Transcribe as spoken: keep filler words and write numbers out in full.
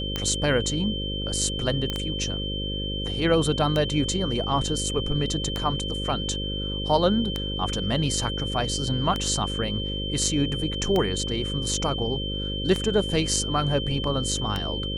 prosperity, a splendid future. The heroes had done their duty and the artists were permitted to come to the front. Holland, after many sacrifices and much suffering, issued victoriously from the struggle, lifted her face among her people and smiled.